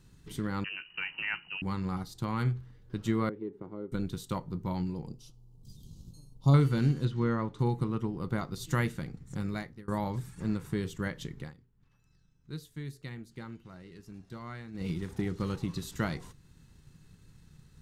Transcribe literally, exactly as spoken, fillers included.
around one last time. The duo head for Hoven to stop the bomb launch. Hoven is where I'll talk a little about the strafing and lack thereof in the first Ratchet game. This first game's gunplay is in dire need of the ability to strafe.